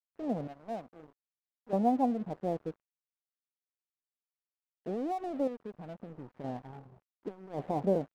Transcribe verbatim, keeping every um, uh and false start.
뭐냐면 영양성분 발표할 때 오염이 될 그 가능성도 있어요. 열려서. 네.